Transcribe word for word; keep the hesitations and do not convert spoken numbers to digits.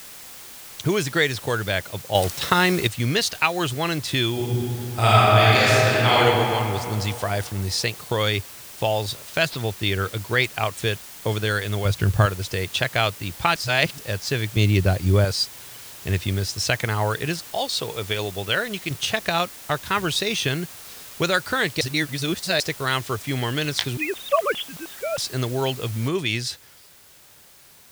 Who is the greatest quarterback of all time? If you missed hours one and two, uh, I guess hour number one was Lindsey Fry from the Saint Croix Falls Festival Theater, a great outfit over there in the western part of the state. Check out the pod site at civic media dot U S. And if you missed the second hour, it is also available there. And you can check out our conversation with our current guest. Stick around for a few more minutes because we have so much to discuss in the world of movies.